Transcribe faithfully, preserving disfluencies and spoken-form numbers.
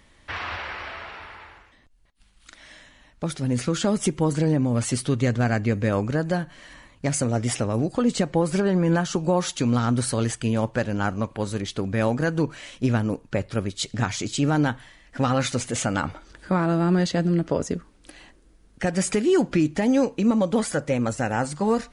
Poštovani slušalci, pozdravljamo vas iz studija dva Radio Beograda. Ja sam Vladislava Vukolić, a pozdravljam i našu gošću, mladu solistkinju opere Narodnog pozorišta u Beogradu, Ivanu Petrović-Gašić. Ivana, hvala što ste sa nama. Hvala vama još jednom na pozivu. Kada ste vi u pitanju, imamo dosta tema za razgovor,